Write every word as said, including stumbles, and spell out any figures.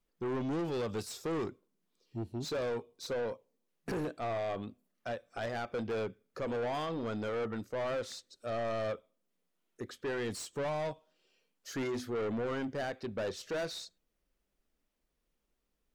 the removal of its food. Mm-hmm. So, so um, I, I happened to come along when the urban forest uh, experienced sprawl. Trees were more impacted by stress.